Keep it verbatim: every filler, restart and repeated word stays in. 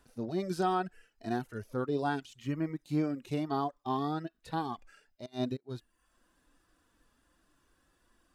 the wings on, and after thirty laps, Jimmy McEwen came out on top, and it was